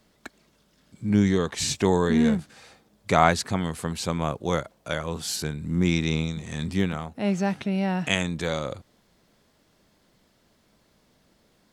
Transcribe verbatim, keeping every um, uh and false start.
New York story mm. of guys coming from somewhere else and meeting, and you know exactly, yeah, and uh,